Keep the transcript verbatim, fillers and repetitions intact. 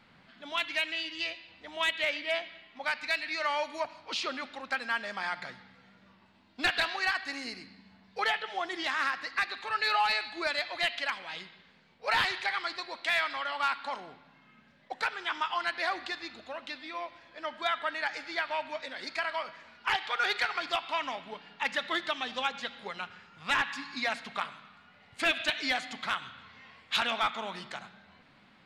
ni mwadiganirie ni mwendeire mugatiganirio ro uguo ucio ni ukurutane na neema ya Ngai na ndamwira atiriri uria ndimuonirie haha ati angikorwo ni roye nguere ugekira hwai urahikaga maitho guo keyo na uria ugakorwo ukamenya ma ona de hau ngithi ngukorwo ngithio ino nguo yakwa nira ithiaga uguo ino hikaraga aikono hikaga maitho kona uguo aje kuhika maitho aje kuona thirty years to come fifty years to come hari ugakorwo gikara